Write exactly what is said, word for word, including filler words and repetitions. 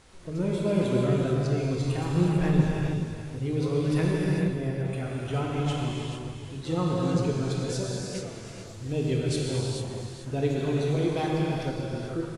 From those photos we learned that his name was Calhoun Penny, and he was a lieutenant in command of Captain John H. Moore. The gentleman has given us specifics, may give us bills, that he was on his way back to Kentucky.